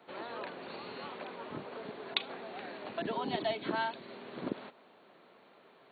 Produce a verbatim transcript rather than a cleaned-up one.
Doon niya dahil ha.